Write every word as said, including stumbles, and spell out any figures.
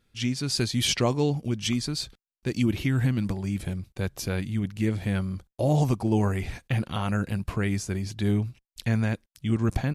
Jesus, as you struggle with Jesus, that you would hear him and believe him, that uh, you would give him all the glory and honor and praise that he's due, and that you would repent